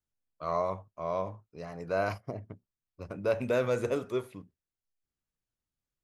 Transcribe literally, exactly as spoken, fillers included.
اه اه يعني ده ده ده ما زال طفل.